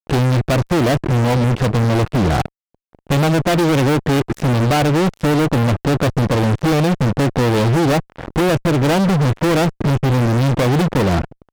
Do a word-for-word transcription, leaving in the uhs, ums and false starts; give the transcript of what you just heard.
que en mis parcelas no mucha tecnología. El mandatario agregó que, sin embargo, solo con unas pocas intervenciones, un poco de ayuda, puede hacer grandes mejoras en su rendimiento agrícola.